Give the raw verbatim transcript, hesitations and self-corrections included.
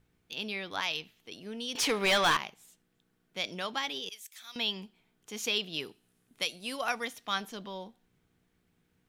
in your life that you need to realize that nobody is coming to save you, that you are responsible